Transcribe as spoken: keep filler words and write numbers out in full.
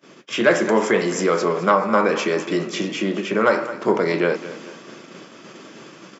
she likes to go free and easy also now now that she has been she she she don't like tour packages